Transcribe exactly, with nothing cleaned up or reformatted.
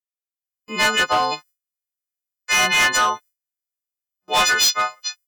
Motorball, handball, water spout.